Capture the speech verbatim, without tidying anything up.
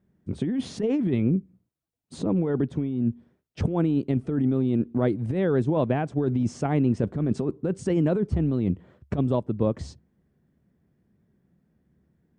And so you're saving somewhere between twenty and thirty million right there as well. That's where these signings have come in. So let's say another ten million comes off the books.